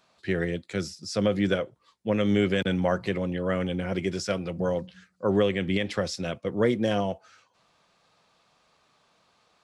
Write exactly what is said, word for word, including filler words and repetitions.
period, because some of you that want to move in and market on your own and know how to get this out in the world are really going to be interested in that. But right now,